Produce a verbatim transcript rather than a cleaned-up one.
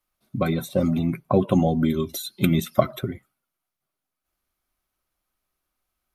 by assembling automobiles in his factory.